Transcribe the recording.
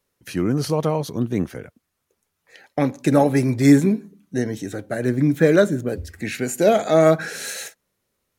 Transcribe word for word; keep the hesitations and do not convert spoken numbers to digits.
Fury in the Slaughterhouse und Wingenfelder. Und genau wegen diesen, nämlich ihr seid beide Wingenfelders, ihr seid Geschwister, äh,